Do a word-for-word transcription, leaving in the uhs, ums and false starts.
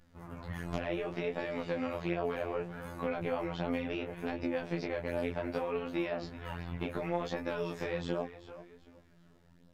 Para ello utilizaremos tecnología wearable con la que vamos a medir la actividad física que realizan todos los días y cómo se traduce eso